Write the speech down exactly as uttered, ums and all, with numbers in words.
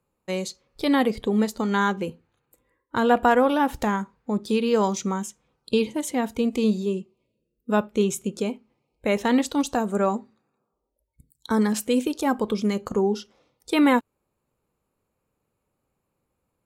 και να ριχτούμε στον Άδη. Αλλά παρόλα αυτά, ο Κύριος μας ήρθε σε αυτήν τη γη, βαπτίστηκε, πέθανε στον Σταυρό, αναστήθηκε από τους νεκρούς και με